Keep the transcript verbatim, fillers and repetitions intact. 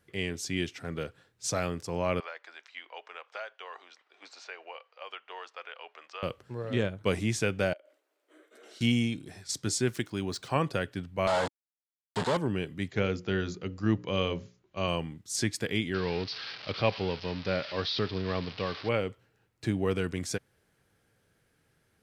A M C is trying to silence a lot of that, because if you open up that door, who's who's to say what other doors that it opens up? Right. Yeah. But he said that he specifically was contacted by the government because there's a group of um, six to eight year olds, a couple of them that are circling around the dark web to where they're being sent